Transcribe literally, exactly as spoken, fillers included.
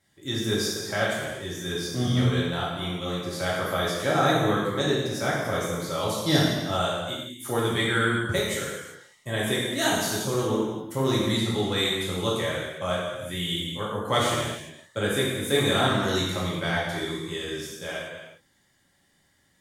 Is this attachment? Is this Mhm. Yoda not being willing to sacrifice Jedi who are committed to sacrifice themselves Yeah. uh, i- for the bigger picture? And I think, yeah, it's a total, totally reasonable way to look at it, but the or, or question it. But I think the thing that I'm really coming back to is that